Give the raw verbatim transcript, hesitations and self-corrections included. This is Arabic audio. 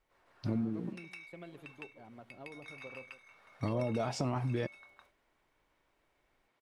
هم عندكم السمه اللي في الدق عامه، اول واحد جربته. اه ده احسن واحد بيعمل.